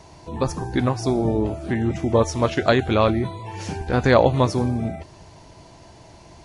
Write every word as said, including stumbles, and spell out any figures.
Was guckt ihr noch so für YouTuber? Zum Beispiel iBlali. Der hatte ja auch mal so ein